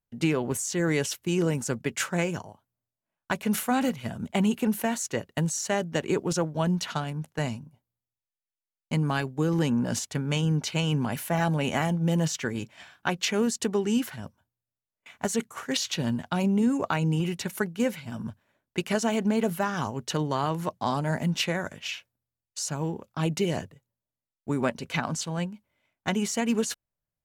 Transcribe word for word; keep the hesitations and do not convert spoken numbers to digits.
deal with serious feelings of betrayal. I confronted him, and he confessed it and said that it was a one-time thing. In my willingness to maintain my family and ministry, I chose to believe him. As a Christian, I knew I needed to forgive him because I had made a vow to love, honor, and cherish. So I did. We went to counseling, and he said he was